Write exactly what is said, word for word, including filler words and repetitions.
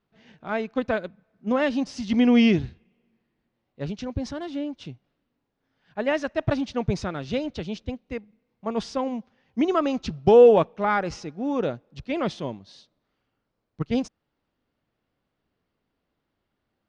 Ai, coitado, não é a gente se diminuir, é a gente não pensar na gente. Aliás, até para a gente não pensar na gente, a gente tem que ter uma noção minimamente boa, clara e segura de quem nós somos. Porque a gente